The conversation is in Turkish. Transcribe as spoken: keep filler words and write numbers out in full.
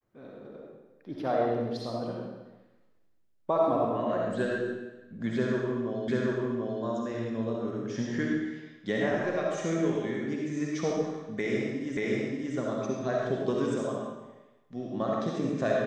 Ee, hikayeymiş sanırım. Bakmadım ama. Valla güzel güzel olur mu ol- güzel olur mu olmaz mı emin olamıyorum. Çünkü genelde bak şöyle oluyor. Bir dizi çok beğenildiği beğenildiği zaman çok hype topladığı zaman bu marketing